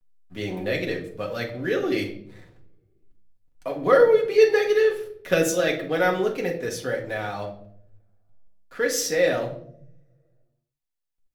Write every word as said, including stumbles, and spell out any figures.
being negative, but like really, uh, were we being negative? Because like when I'm looking at this right now, Chris Sale